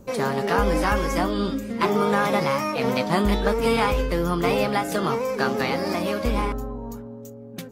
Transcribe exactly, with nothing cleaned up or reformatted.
Cho nó có người sống người sống, anh muốn nói đó là em đẹp hơn hết bất cứ ai. Từ hôm nay em là số một, còn coi anh là hiếu thứ hai.